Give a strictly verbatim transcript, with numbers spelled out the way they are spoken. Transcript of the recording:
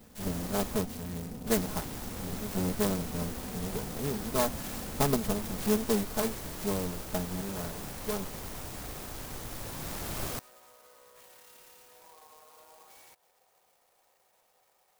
你要特别内涵，也是成为这样的词人，因为你知道他们从祖先会开始就百年来这样。